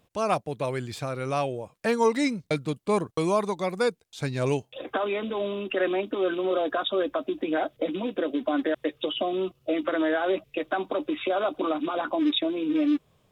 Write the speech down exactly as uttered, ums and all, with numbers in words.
para potabilizar el agua. En Holguín, el doctor Eduardo Cardet señaló: está habiendo un incremento del número de casos de hepatitis A. Es muy preocupante. Estos son enfermedades que están propiciadas por las malas condiciones higiénicas.